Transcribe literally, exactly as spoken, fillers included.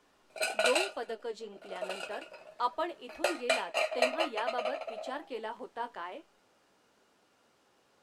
दोन पदक जिंकल्यानंतर आपण इथून गेलात तेव्हा याबाबत विचार केला होता काय?